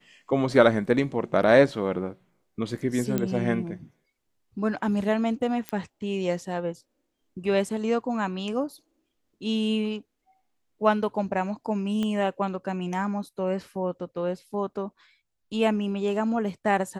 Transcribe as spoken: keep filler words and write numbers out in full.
Como si a la gente le importara eso, ¿verdad? No sé qué piensas de esa Sí. gente. Bueno, a mí realmente me fastidia, ¿sabes? Yo he salido con amigos y cuando compramos comida, cuando caminamos, todo es foto, todo es foto. Y a mí me llega a molestar,